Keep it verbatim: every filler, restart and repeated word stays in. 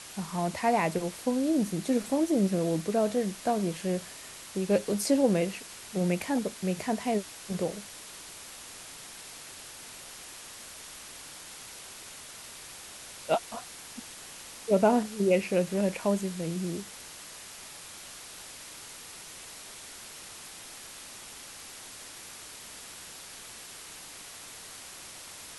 然后他俩就封印进，就是封进去了。我不知道这到底是一个，我其实我没我没看懂，没看太懂。呃，有道理也是，觉得超级文艺。